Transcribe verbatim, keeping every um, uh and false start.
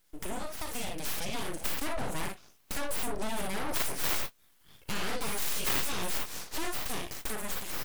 don't forget the free on top of that comes from the analysis. And as she says, health tech covers